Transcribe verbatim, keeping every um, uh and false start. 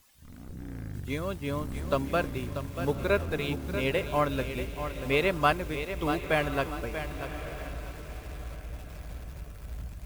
ਜਿਉਂ-ਜਿਉਂ ਸਤੰਬਰ ਦੀ ਮੁਕਰਰ ਤਰੀਕ ਨੇੜੇ ਆਉਣ ਲੱਗੀ, ਮੇਰੇ ਮਨ ਵਿੱਚ ਧੂਹ ਪੈਣ ਲੱਗ ਪਈ।